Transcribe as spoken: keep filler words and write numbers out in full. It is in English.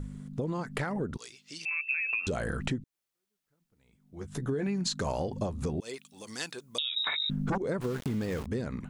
though not cowardly, he desire to with the grinning skull of the late lamented whoever he may have been.